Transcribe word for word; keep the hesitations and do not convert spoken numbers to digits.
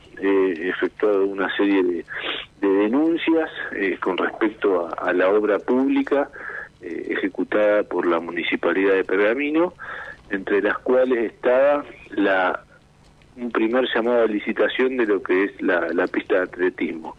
eh, efectuado una serie de, de denuncias eh, con respecto a, a la obra pública eh, ejecutada por la Municipalidad de Pergamino, entre las cuales estaba la un primer llamado a licitación de lo que es la, la pista de atletismo.